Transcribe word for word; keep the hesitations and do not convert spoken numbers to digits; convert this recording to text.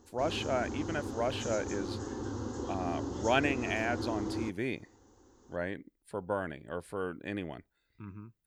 Russia, even if Russia is uh, running ads on T V, right, for Bernie or for anyone, mm-hmm.